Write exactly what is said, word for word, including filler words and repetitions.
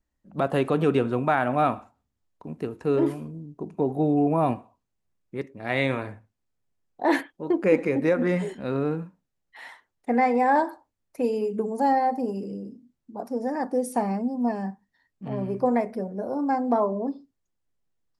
Bà thấy có nhiều điểm giống bà đúng không? Cũng tiểu thư, cũng, cũng có gu đúng không? Biết ngay mà. Ok, kể tiếp đi. Ừ. Thế này nhá, thì đúng ra thì mọi thứ rất là tươi sáng, nhưng mà Ừ. ờ, vì cô này kiểu lỡ mang bầu ấy,